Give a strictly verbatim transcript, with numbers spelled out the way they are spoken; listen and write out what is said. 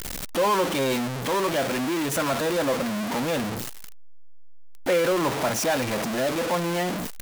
todo lo que todo lo que aprendí de esa materia lo aprendí con él, pero los parciales y actividades que ponían